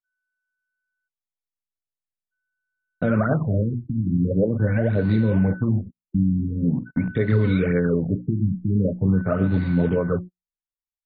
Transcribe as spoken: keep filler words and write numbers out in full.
انا معاك والله. والله في حاجه حزينه والمفروض يتجهوا للدكتور يكون يكون يتعالجوا من الموضوع ده.